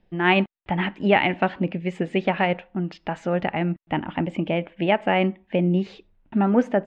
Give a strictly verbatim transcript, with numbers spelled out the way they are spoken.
Nein, dann habt ihr einfach eine gewisse Sicherheit und das sollte einem dann auch ein bisschen Geld wert sein. Wenn nicht, man muss dazu